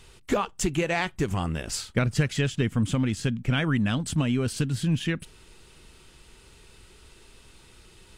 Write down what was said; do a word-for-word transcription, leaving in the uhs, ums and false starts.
got to get active on this. Got a text yesterday from somebody who said, can I renounce my U S citizenship?